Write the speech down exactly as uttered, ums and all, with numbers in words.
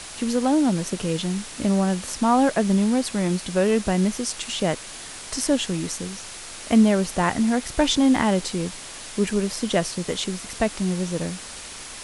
She was alone on this occasion, in one of the smaller of the numerous rooms devoted by Missus Touchett to social uses, and there was that in her expression and attitude which would have suggested that she was expecting a visitor.